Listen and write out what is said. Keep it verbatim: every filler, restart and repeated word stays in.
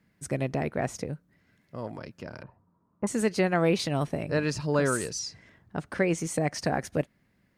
is going to digress to. Oh, my God. This is a generational thing. That is hilarious. Of, of crazy sex talks. But